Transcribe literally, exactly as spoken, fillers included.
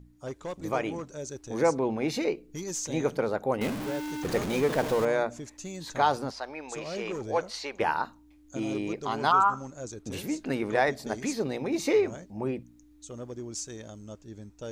дворим. Уже был Моисей. Книга Второзакония – это книга, которая сказана самим Моисеем от себя, и она действительно является написанной Моисеем. Мы